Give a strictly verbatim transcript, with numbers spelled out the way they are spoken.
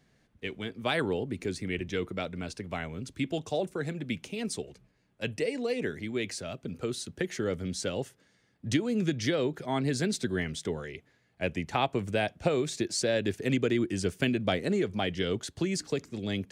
It went viral because he made a joke about domestic violence. People called for him to be canceled. A day later, he wakes up and posts a picture of himself doing the joke on his Instagram story. At the top of that post, it said, "If anybody is offended by any of my jokes, please click the link